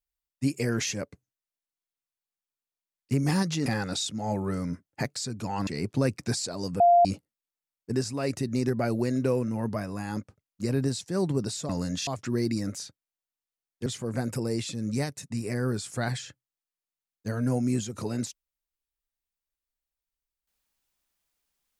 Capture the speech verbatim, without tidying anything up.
the airship. Imagine a small room, hexagon shaped like the cell of a bee. It is lighted neither by window nor by lamp, yet it is filled with a solid soft radiance. There's for ventilation, yet the air is fresh. There are no musical instruments.